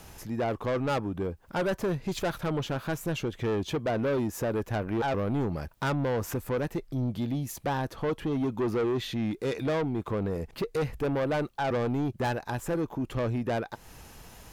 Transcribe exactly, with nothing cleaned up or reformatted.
اصلی در کار نبوده. البته هیچ وقت هم مشخص نشد که چه بلایی سر تغییر ارانی اومد، اما سفارت انگلیس بعدها توی یه گزارشی اعلام میکنه که احتمالاً ارانی در اثر کوتاهی در